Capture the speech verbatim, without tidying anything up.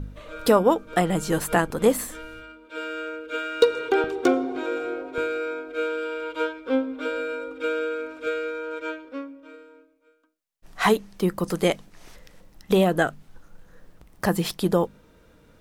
今日もマイラジオスタートです。はい、ということでレアな風邪ひきの